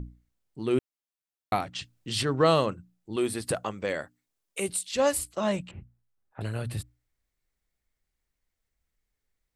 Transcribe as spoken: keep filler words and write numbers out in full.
loses to Roch. Giron loses to Humbert. It's just like, I don't know what to say.